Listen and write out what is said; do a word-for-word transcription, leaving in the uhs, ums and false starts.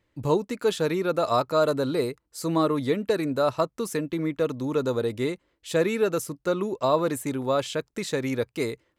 ಭೌತಿಕ ಶರೀರದ ಆಕಾರದಲ್ಲೇ ಸುಮಾರು ಎಂಟರಿಂದ ಹತ್ತು ಸೆಂಟಿಮೀಟರ್ ದೂರದವರೆಗೆ ಶರೀರದ ಸುತ್ತಲೂ ಆವರಿಸಿರುವ ಶಕ್ತಿ ಶರೀರಕ್ಕೆ